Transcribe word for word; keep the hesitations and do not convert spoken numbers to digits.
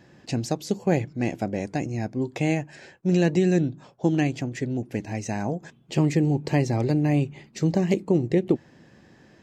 Chăm sóc sức khỏe mẹ và bé tại nhà Blue Care. Mình là Dylan, hôm nay trong chuyên mục về thai giáo. Trong chuyên mục thai giáo lần này, chúng ta hãy cùng tiếp tục